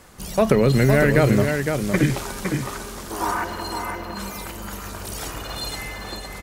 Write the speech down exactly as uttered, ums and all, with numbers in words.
I thought there was. Maybe I, I already got enough. I already got enough.